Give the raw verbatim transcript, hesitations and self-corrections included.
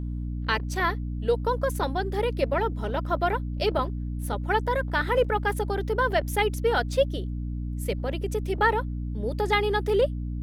ଆଚ୍ଛା, ଲୋକଙ୍କ ସମ୍ବନ୍ଧରେ କେବଳ ଭଲ ଖବର ଏବଂ ସଫଳତାର କାହାଣୀ ପ୍ରକାଶ କରୁଥିବା ୱେବ୍‌ସାଇଟ୍ସ ବି ଅଛି କି? ସେପରି କିଛି ଥିବାର ମୁଁ ତ ଜାଣି ନଥିଲି।